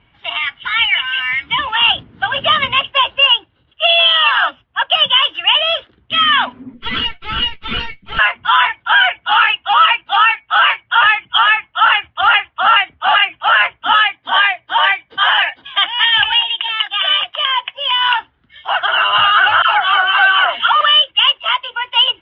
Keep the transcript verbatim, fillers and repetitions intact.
To have firearms. No way, but we got the next best thing. Deals! Okay, guys, you ready? Go! Art, art, art, art, art, art, art, art, art, art, art, art, art, art, art, art, art, art. Way to go, guys! Good job, Deals! Oh, wait, that's happy birthday.